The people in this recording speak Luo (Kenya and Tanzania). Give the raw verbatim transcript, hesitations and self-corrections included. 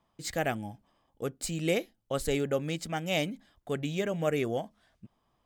Mich karang'o? Otile oseyudo mich mang'eny kod yiero moriwo